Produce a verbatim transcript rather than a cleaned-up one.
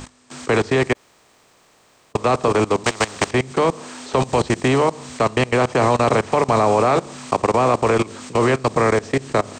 pero sí hay que los datos del dos mil veinticinco son positivos, también gracias a una reforma laboral aprobada por el gobierno progresista